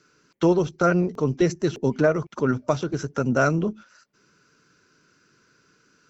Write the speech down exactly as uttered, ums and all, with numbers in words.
¿Todos están contestes o claros con los pasos que se están dando?